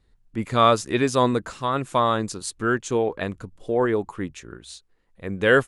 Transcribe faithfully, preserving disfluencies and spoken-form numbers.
because it is on the confines of spiritual and corporeal creatures, and therefore